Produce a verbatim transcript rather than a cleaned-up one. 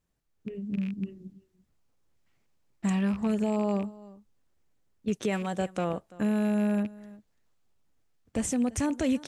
うんうんうん。なるほど。雪山だと。うーん。私もちゃんと雪